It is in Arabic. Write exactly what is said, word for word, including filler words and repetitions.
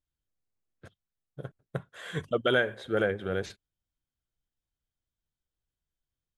طب بلاش بلاش بلاش.